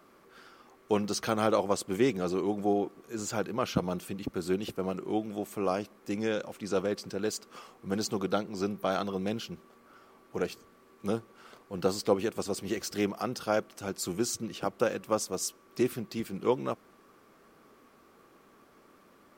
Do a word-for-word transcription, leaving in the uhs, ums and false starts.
Und es kann halt auch was bewegen. Also irgendwo ist es halt immer charmant, finde ich persönlich, wenn man irgendwo vielleicht Dinge auf dieser Welt hinterlässt. Und wenn es nur Gedanken sind bei anderen Menschen. Oder ich, ne? Und das ist, glaube ich, etwas, was mich extrem antreibt, halt zu wissen, ich habe da etwas, was definitiv in irgendeiner